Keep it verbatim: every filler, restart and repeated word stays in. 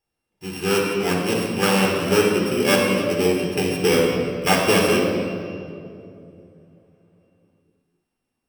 Reserved for this round emergency access for those who take care. Back down.